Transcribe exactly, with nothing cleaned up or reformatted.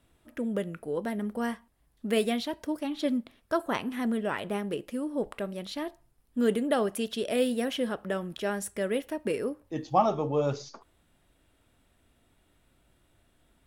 trung bình của ba năm qua. Về danh sách thuốc kháng sinh, có khoảng hai mươi loại đang bị thiếu hụt trong danh sách. Người đứng đầu tê giê a, giáo sư hợp đồng John Skerritt phát biểu. It's one of the worst